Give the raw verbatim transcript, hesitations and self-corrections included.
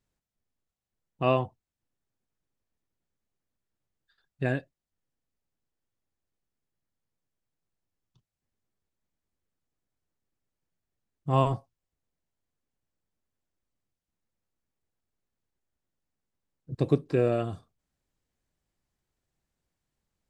اه يعني اه انت كنت آه،